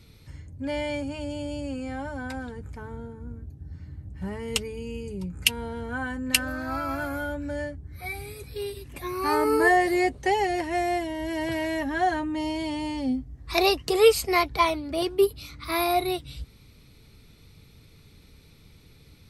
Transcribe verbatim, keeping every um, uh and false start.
नहीं आता, हरि का नाम अमृत है हमें। हरे कृष्णा टाइम बेबी, हरे